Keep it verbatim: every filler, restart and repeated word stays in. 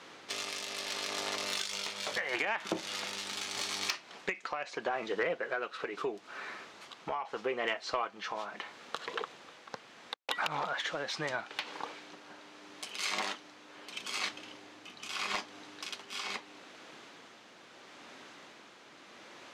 There you go. Bit close to danger there, but that looks pretty cool. Might have to bring that outside and try it. Alright, let's try this now.